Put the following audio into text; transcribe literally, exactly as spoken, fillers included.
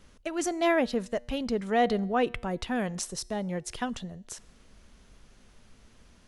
It was a narrative that painted red and white by turns the Spaniard's countenance.